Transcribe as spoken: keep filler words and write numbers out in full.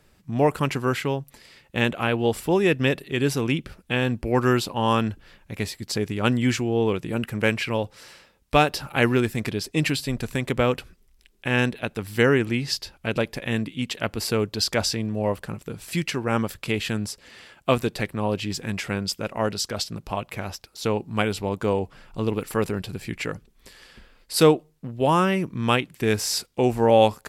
more controversial, and I will fully admit it is a leap and borders on, I guess you could say, the unusual or the unconventional, but I really think it is interesting to think about. And at the very least, I'd like to end each episode discussing more of kind of the future ramifications of the technologies and trends that are discussed in the podcast. So might as well go a little bit further into the future. So why might this overall